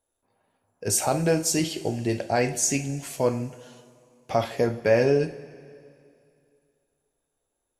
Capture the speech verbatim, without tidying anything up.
Es handelt sich um den einzigen von Pachelbel